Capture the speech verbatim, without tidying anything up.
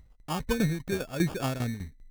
आपण हेच ऐश आरामी